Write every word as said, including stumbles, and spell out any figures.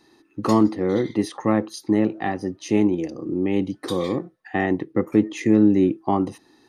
Gunter described Snell as a genial, mediocre, and perpetually on the fence.